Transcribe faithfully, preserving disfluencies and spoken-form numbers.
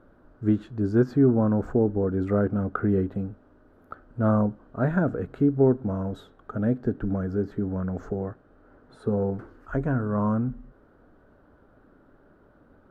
which the Z U one oh four board is right now creating. Now I have a keyboard mouse connected to my Z U one oh four, so I can run